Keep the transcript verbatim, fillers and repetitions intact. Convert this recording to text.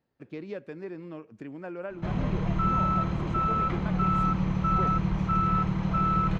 quería tener en un tribunal oral una... No, se supone que Macri sí. Bueno.